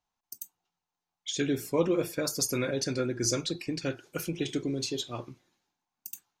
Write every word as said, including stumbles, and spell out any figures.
Stell dir vor, du erfährst, dass deine Eltern deine gesamte Kindheit öffentlich dokumentiert haben.